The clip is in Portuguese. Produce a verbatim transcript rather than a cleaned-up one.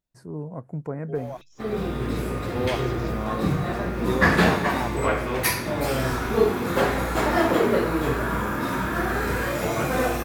Isso acompanha bem. Nossa, Nossa senhora. Eu